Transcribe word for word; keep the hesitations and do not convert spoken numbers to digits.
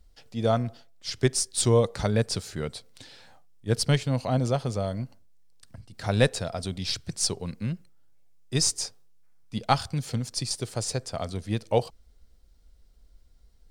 die dann spitz zur Kalette führt. Jetzt möchte ich noch eine Sache sagen. Die Kalette, also die Spitze unten, ist die achtundfünfzigste Facette, also wird auch